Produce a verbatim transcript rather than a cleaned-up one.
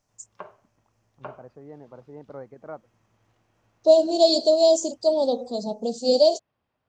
Me parece bien, me parece bien, pero ¿de qué trata? Pues mira, yo te voy a decir como dos cosas. ¿Prefieres